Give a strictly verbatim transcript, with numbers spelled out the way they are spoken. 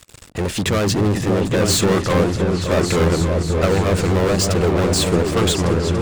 And if he tries anything of that sort on Factotum, I will have him arrested at once for the first murder.